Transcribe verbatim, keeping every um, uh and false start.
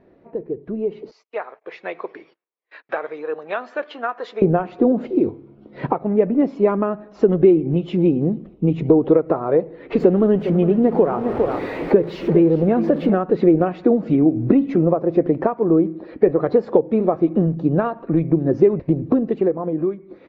că tu ești stearpă și n-ai copii, dar vei rămâne însărcinată și vei naște un fiu. Acum ia bine seama să nu bei nici vin, nici băutură tare și să nu mănânci nimic necurat, căci vei rămâne însărcinată și vei naște un fiu, briciul nu va trece prin capul lui, pentru că acest copil va fi închinat lui Dumnezeu din pântecele mamei lui